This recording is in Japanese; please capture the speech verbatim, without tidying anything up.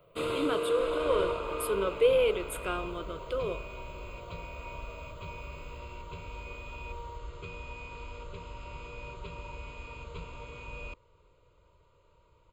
今ちょうどそのベール使うものと